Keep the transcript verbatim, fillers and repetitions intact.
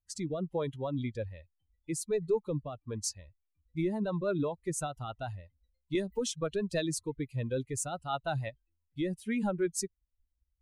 इकसठ पॉइंट एक लीटर है। इसमें दो कंपार्टमेंट्स हैं। यह नंबर लॉक के साथ आता है। यह पुश बटन टेलीस्कोपिक हैंडल के साथ आता है। यह तीन सौ